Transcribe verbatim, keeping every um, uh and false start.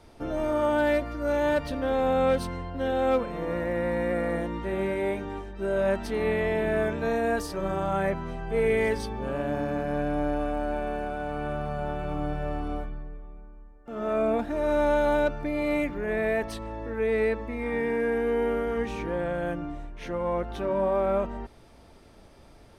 Life that knows no ending, the tearless life is there. Oh, happy retribution, short toil